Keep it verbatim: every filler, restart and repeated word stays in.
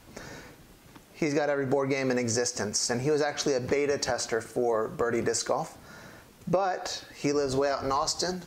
He's got every board game in existence, and he was actually a beta tester for Birdie Disc Golf. But he lives way out in Austin,